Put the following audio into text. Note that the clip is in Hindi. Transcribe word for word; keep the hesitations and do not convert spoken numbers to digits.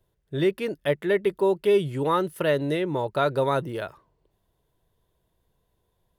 लेकिन एटलेटिको के युआन फ़्रैन ने मौका गँवा दिया.